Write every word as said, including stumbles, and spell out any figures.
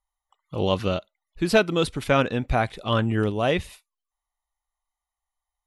I love that. Who's had the most profound impact on your life?